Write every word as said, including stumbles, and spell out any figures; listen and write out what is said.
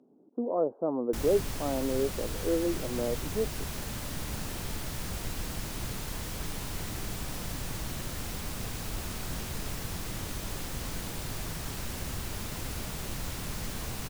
who are some of the great pioneers of early American history.